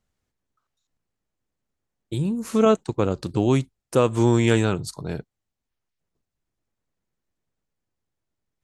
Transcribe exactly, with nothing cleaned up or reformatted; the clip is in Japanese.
インフラとかだとどういった分野になるんですかね。